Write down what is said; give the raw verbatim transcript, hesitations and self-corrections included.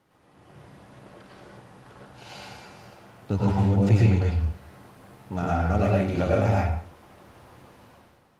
Tôi không muốn vì mình mà nó lại bị lỡ lại.